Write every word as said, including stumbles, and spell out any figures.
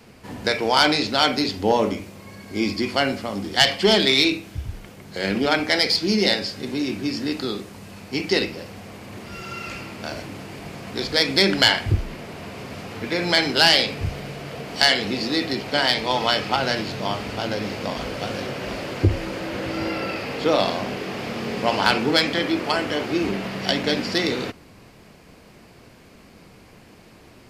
That one is not this body, he is different from this. Actually, everyone can experience if he, if he is little intelligent. Uh, just like dead man. The dead man lying and his relative crying, oh my father is gone, father is gone, father is gone. So, from argumentative point of view, I can say